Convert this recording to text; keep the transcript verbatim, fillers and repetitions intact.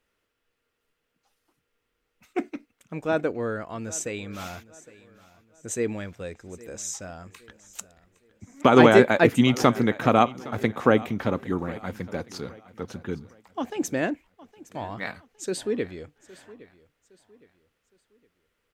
I'm glad that we're on the same uh, the same wavelength with this. Uh, By the I way, did, I, I, if you need something to cut up, I think Craig can cut up your rant. I think that's a that's a good. Oh, thanks, man. Oh, thanks, man. Yeah. So sweet of you. So sweet of you.